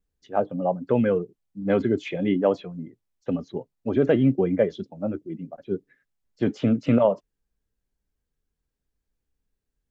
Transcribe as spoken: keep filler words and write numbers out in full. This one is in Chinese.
其他什么老板都没有没有这个权利要求你这么做。我觉得在英国应该也是同样的规定吧，就就听听到。